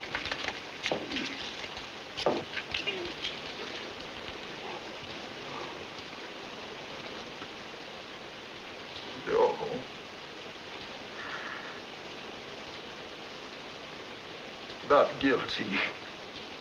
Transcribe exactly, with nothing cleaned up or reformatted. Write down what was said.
Not guilty.